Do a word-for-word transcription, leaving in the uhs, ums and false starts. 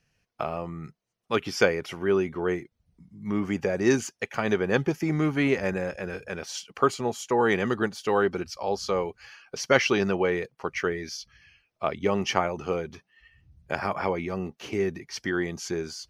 um, like you say, it's a really great movie that is a kind of an empathy movie and a, and a, and a personal story, an immigrant story, but it's also, especially in the way it portrays uh, young childhood, uh, how, how a young kid experiences